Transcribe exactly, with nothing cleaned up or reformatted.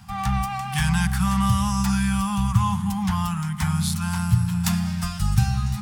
Gene kan ağlıyor o humar gözler.